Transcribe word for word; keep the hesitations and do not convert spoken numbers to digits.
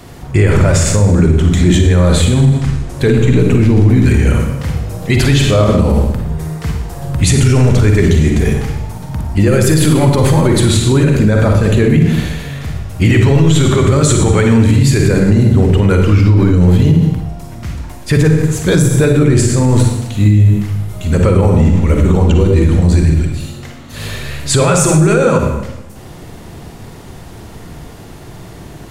et rassemble toutes les générations, tel qu'il a toujours voulu d'ailleurs. Il triche pas, non. Il s'est toujours montré tel qu'il était. Il est resté ce grand enfant avec ce sourire qui n'appartient qu'à lui. Il est pour nous ce copain, ce compagnon de vie, cet ami dont on a toujours eu envie. Cette espèce d'adolescence qui, qui n'a pas grandi pour la plus grande joie des grands et des petits. Ce rassembleur,